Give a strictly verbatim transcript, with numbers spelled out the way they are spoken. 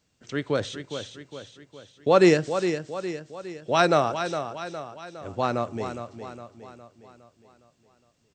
Three questions. Three questions. Three questions. Three questions. What if? What if? What if? What if? Why not? Why not? Why not? Why not? And why not me? Why not me? Why not me? Why not me?